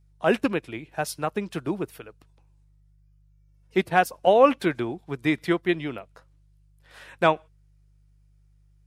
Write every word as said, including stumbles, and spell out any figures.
ultimately has nothing to do with Philip. It has all to do with the Ethiopian eunuch. Now,